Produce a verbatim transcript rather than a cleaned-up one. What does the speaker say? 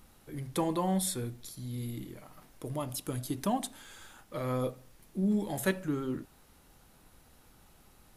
une tendance qui est pour moi un petit peu inquiétante, euh, où en fait le,